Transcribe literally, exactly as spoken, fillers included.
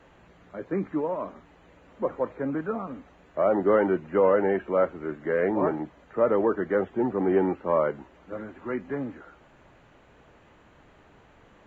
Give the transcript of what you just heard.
I think you are. But what can be done? I'm going to join Ace Lassiter's gang what? and try to work against him from the inside. That is great danger.